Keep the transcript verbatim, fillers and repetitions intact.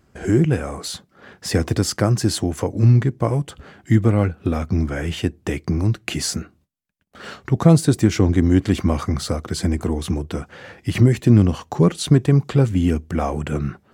Höhle aus. Sie hatte das ganze Sofa umgebaut, überall lagen weiche Decken und Kissen. »Du kannst es dir schon gemütlich machen«, sagte seine Großmutter. »Ich möchte nur noch kurz mit dem Klavier plaudern.